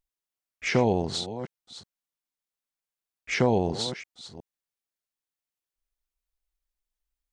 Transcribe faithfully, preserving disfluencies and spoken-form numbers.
shoals, shoals,